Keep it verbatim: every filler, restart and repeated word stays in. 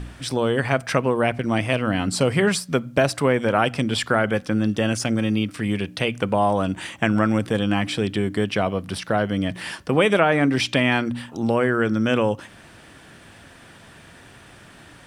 lawyer have trouble wrapping my head around. So here's the best way that I can describe it, and then Dennis, I'm going to need for you to take the ball and, and run with it and actually do a good job of describing it. The way that I understand lawyer in the middle